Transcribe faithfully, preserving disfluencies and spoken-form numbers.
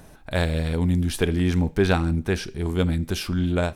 è un industrialismo pesante e ovviamente sul